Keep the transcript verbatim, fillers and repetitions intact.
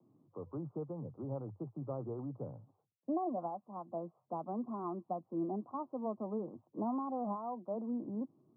For free shipping and three hundred sixty-five day returns. Many of us have those stubborn pounds that seem impossible to lose, no matter how good we eat